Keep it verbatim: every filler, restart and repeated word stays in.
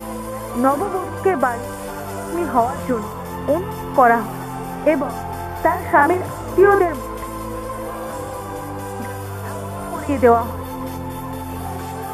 নববধূকে বাড়ি হওয়ার জন্য অনুরোধ করা হয় এবং তার স্বামীর আত্মীয়দের মধ্যে দেওয়া হয়।